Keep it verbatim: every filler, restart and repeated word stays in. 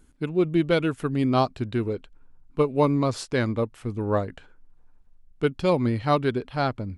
It would be better for me not to do it, but one must stand up for the right. But tell me, how did it happen?